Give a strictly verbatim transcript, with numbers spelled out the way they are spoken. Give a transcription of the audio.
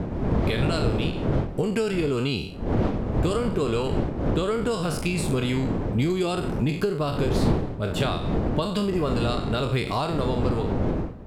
కెనడాలోని ఒంటారియోలోని టొరంటోలో Toronto Huskies మరియు New York Knickerbockers మధ్య పంతొమ్మిది వందల నలభై ఆరు నవంబర్